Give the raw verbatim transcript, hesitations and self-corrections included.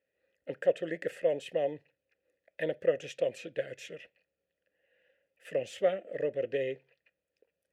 een katholieke Fransman en een protestantse Duitser. François Roberdet,